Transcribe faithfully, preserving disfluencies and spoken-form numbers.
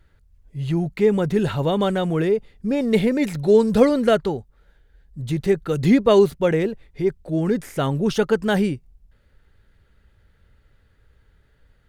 यू.के.मधील हवामानामुळे मी नेहमीच गोंधळून जातो. जिथे कधी पाऊस पडेल हे कोणीच सांगू शकत नाही.